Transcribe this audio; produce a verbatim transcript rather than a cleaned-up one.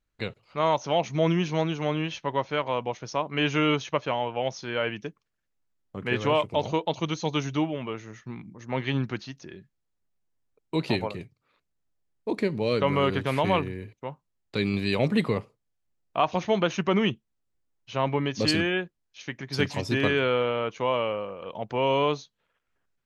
Ok. Non, c'est vraiment, je m'ennuie, je m'ennuie, je m'ennuie, je sais pas quoi faire, euh, bon, je fais ça. Mais je suis pas fier, hein, vraiment, c'est à éviter. Ok, Mais tu ouais, je vois, comprends. entre, entre deux séances de judo, bon, bah, je, je, je m'engrine une petite et, Ok, enfin, ok. voilà. Ok, bon, eh Comme euh, ben, quelqu'un tu de normal, tu fais... vois. T'as une vie remplie, quoi. Ah, franchement, bah, je suis épanoui. J'ai un beau Bah, c'est le, métier, je fais quelques c'est le activités, principal. euh, tu vois, euh, en pause.